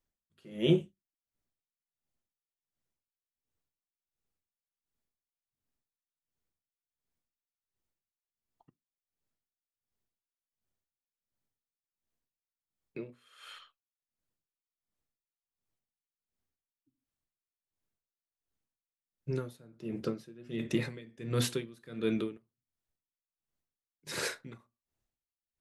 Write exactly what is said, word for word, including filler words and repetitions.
Ok. Uf, no, Santi, entonces definitivamente no estoy buscando en Duno. No.